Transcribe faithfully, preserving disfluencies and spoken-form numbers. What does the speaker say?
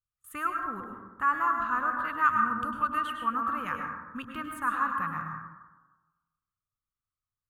ᱥᱮᱣᱯᱩᱨ ᱛᱟᱞᱟ ᱵᱷᱟᱨᱚᱛ ᱨᱮᱱᱟᱜ ᱢᱚᱫᱽᱫᱷᱚᱯᱨᱚᱫᱮᱥ ᱯᱚᱱᱚᱛ ᱨᱮᱭᱟᱜ ᱢᱤᱫᱴᱮᱱ ᱥᱟᱦᱟᱨ ᱠᱟᱱᱟ।